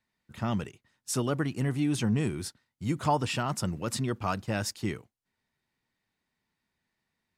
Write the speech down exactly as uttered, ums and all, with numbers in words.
Comedy, celebrity interviews, or news, you call the shots on what's in your podcast queue.